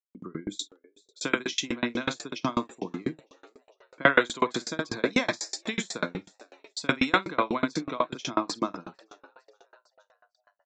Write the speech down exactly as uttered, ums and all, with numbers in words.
bruised, so that she may nurse the child for you? Pharaoh's daughter said to her, Yes, do so. So the young girl went and got the child's mother.